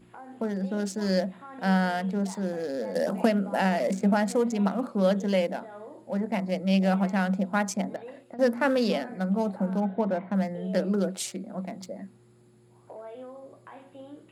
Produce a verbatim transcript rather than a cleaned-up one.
或者说是，呃，就是会呃，喜欢收集盲盒之类的，我就感觉那个好像挺花钱的，但是他们也能够从中获得他们的乐趣，我感觉。